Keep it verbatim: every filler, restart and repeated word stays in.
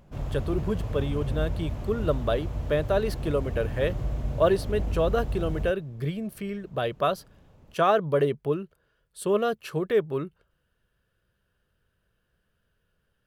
चतुर्भुज परियोजना की कुल लंबाई पैंतालीस किलोमीटर है और इसमें चौदह किलोमीटर ग्रीनफ़ील्ड बाईपास, चार बड़े पुल, सोलह छोटे पुल